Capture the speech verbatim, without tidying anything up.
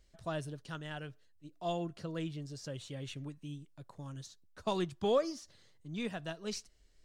players that have come out of the old Collegians Association with the Aquinas College boys. And you have that list